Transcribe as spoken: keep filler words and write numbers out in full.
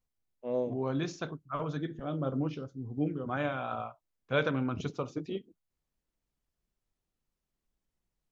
اه. ولسه كنت عاوز اجيب كمان مرموش يبقى في الهجوم، يبقى معايا ثلاثه من مانشستر سيتي.